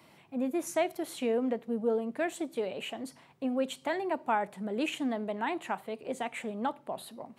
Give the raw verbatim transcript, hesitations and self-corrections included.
And it is safe to assume that we will incur situations in which telling apart malicious and benign traffic is actually not possible.